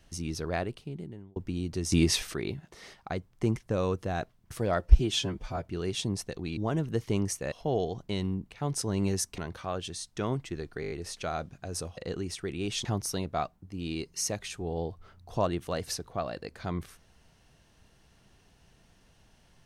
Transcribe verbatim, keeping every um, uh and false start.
disease eradicated and will be disease-free. I think, though, that for our patient populations that we, one of the things that whole in counseling is oncologists don't do the greatest job as a whole, at least radiation counseling, about the sexual quality of life sequelae that come from